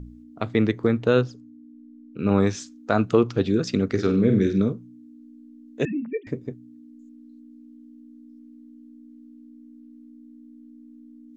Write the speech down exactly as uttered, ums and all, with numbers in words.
A fin de cuentas, no es tanto autoayuda, sino que son memes, ¿no?